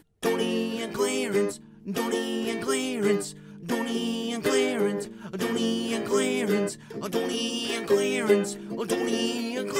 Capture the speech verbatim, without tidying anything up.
Tony and Clarence, Tony and Clarence, Tony and Clarence, Tony and Clarence, Tony and Clarence, Tony and Clarence.